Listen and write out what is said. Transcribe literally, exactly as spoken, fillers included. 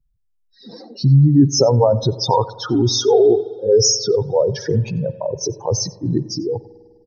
He needed someone to talk to so as to avoid thinking about the possibility of